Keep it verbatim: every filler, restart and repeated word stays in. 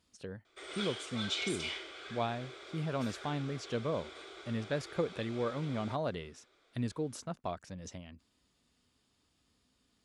He looked strange too. Why, he had on his fine lace jabot, and his best coat that he wore only on holidays, and his gold snuff-box in his hand.